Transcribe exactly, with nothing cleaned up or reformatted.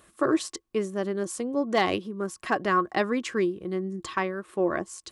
First is that in a single day he must cut down every tree in an entire forest.